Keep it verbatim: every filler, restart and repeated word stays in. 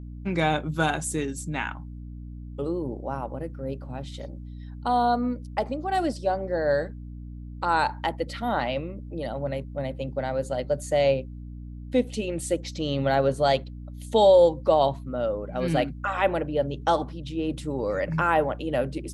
manga versus now? Ooh, wow, what a great question. Um, I think when I was younger, uh, at the time, you know, when I when I think when I was like, let's say fifteen, sixteen, when I was like full golf mode, I was mm. like, I'm going to be on the L P G A tour and I want, you know, do